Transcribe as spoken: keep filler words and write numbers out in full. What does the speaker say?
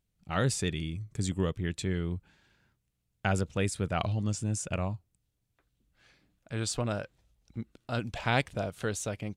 our city, because you grew up here too, as a place without homelessness at all? I just want to unpack that for a second,